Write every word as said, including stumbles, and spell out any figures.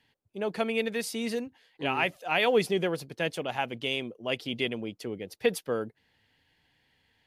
you know, coming into this season. You know, I I always knew there was a potential to have a game like he did in week two against Pittsburgh.